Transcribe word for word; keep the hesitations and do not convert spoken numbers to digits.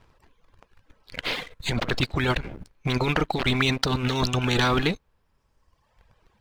En particular, ningún recubrimiento no numerable